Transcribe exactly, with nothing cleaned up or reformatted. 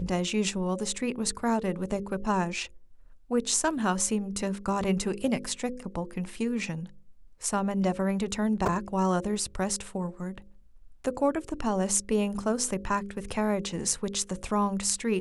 and as usual the street was crowded with equipage, which somehow seemed to have got into inextricable confusion, some endeavoring to turn back while others pressed forward. The court of the palace being closely packed with carriages which the thronged street